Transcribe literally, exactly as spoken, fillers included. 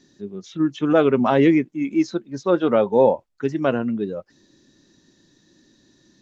술 줄라 그러면 아 여기 이, 이, 이 소주라고 거짓말하는 거죠.